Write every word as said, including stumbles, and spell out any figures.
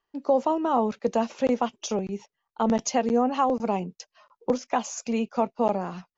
Gofal mawr gyda phreifatrwydd a materion hawlfraint wrth gasglu corpora.